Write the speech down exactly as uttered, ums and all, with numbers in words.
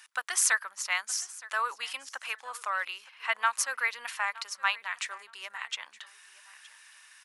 But this circumstance, though it weakened the papal authority, had not so great an effect as might naturally be imagined.